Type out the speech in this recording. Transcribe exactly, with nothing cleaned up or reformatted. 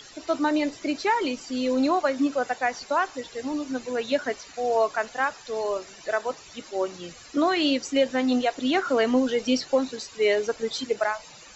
В тот момент встречались, и у него возникла такая ситуация, что ему нужно было ехать по контракту работать в Японии. Ну и вслед за ним я приехала, и мы уже здесь в консульстве заключили брак.